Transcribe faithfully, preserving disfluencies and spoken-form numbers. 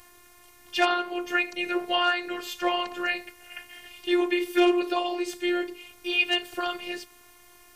John will drink neither wine nor strong drink. He will be filled with the Holy Spirit even from his